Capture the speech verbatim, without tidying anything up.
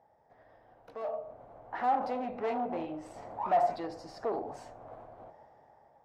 But how do we bring these messages to schools?